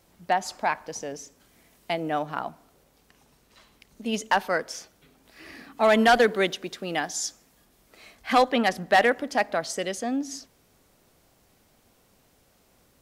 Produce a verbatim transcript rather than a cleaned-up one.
best practices, and know-how. These efforts are another bridge between us, helping us better protect our citizens